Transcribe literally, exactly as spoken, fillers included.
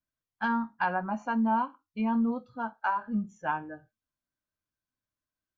un à la Massana et un autre à Arinsal.